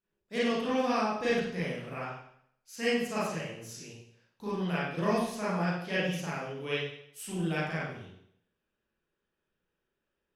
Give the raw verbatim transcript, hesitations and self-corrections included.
e lo trova per terra, senza sensi, con una grossa macchia di sangue sulla camicia.